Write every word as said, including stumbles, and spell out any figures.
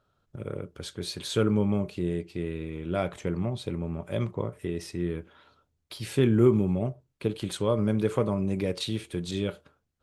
euh, parce que c'est le seul moment qui est, qui est là actuellement, c'est le moment M, quoi. Et c'est euh, kiffer le moment, quel qu'il soit, même des fois dans le négatif, te dire.